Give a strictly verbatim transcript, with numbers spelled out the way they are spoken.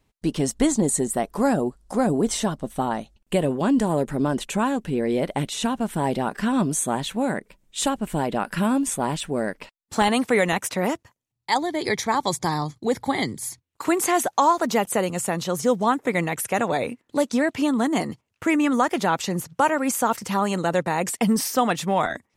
Because businesses that grow, grow with Shopify. Get a one dollar per month trial period at shopify.com slash work. Shopify.com slash work. Planning for your next trip? Elevate your travel style with Quince. Quince has all the jet-setting essentials you'll want for your next getaway, like European linen, premium luggage options, buttery soft Italian leather bags, and so much more.